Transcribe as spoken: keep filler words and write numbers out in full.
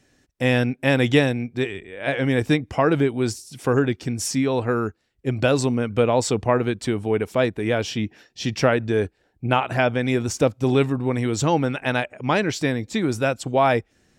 And and again, I mean, I think part of it was for her to conceal her embezzlement, but also part of it to avoid a fight. That yeah, she she tried to not have any of the stuff delivered when he was home, and and I, my understanding too is that's why